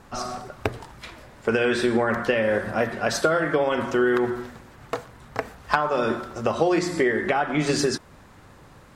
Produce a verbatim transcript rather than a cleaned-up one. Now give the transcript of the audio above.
For those who weren't there, I, I started going through how the the Holy Spirit, God uses His